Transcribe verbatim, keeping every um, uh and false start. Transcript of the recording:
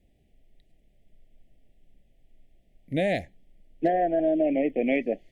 Ναι. Ναι, ναι, ναι, ναι, εννοείται, εννοείται.